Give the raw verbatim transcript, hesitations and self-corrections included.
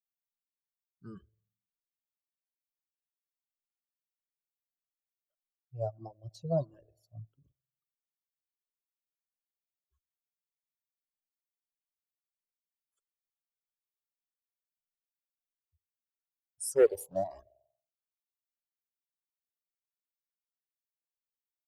うん。いや、まあ、間違いないです、本当に。そうですね。